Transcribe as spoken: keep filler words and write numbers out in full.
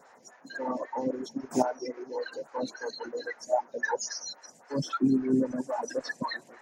The original BlackBerry was the first popular example of post-email as address formatting.